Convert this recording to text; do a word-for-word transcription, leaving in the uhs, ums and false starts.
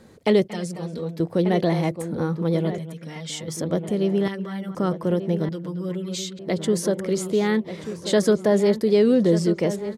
Előtte azt gondoltuk, hogy meg lehet a magyar atlétika első szabadtéri világbajnoka, akkor ott még a dobogóról is lecsúszott Krisztián, és azóta azért ugye üldözzük ezt